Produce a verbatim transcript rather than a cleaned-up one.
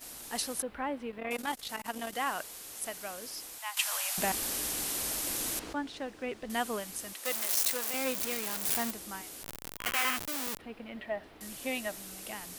I shall surprise you very much, I have no doubt, said Rose, naturally embarrassed. Once showed great benevolence and goodness to a very dear young friend of mine, and I am sure you will take an interest in hearing of him again.